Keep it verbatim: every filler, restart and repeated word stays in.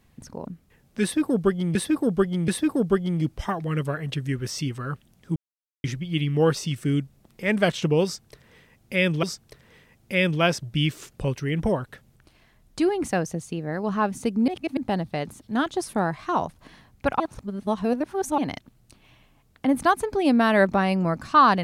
It's cool. This week we're bringing this week we're bringing this week we're bringing you part one of our interview with Seaver, who you should be eating more seafood and vegetables, and less and less beef, poultry, and pork. Doing so, says Seaver, will have significant benefits not just for our health, but also with the planet. And it's not simply a matter of buying more cod